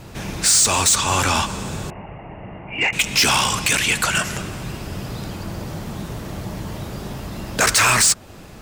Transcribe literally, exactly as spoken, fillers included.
سازها را یک جا گریه کنم. در ترس